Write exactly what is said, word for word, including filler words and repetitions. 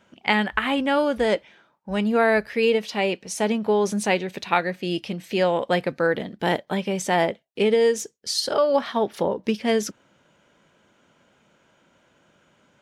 And I know that when you are a creative type, setting goals inside your photography can feel like a burden. But like I said, it is so helpful because